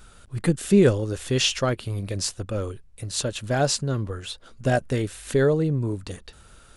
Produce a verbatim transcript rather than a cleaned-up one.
We could feel the fish striking against the boat in such vast numbers that they fairly moved it.